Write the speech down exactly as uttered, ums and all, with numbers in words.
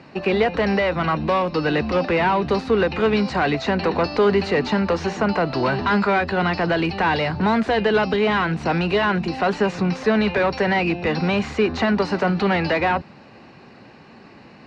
che li attendevano a bordo delle proprie auto sulle provinciali centoquattordici e centosessantadue. Ancora cronaca dall'Italia. Monza e della Brianza, migranti, false assunzioni per ottenere i permessi, centosettantuno indagati.